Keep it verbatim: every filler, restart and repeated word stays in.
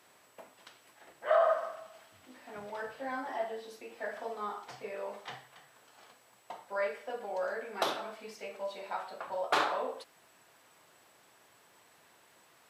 Kind of work around the edges. Just be careful not to break the board. You might have a few staples you have to pull out.